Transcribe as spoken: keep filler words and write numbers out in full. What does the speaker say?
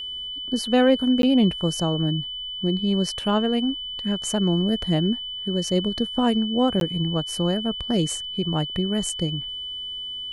It was very convenient for Solomon, when he was traveling, to have someone with him who was able to find water in whatsoever place he might be resting.